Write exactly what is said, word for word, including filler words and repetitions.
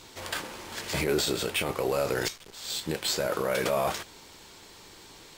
Here, this is a chunk of leather. Snips that right off.